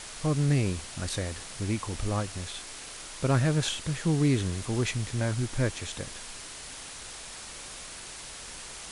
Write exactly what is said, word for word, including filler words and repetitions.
"Pardon me," I said, with equal politeness, "but I have a special reason for wishing to know who purchased it."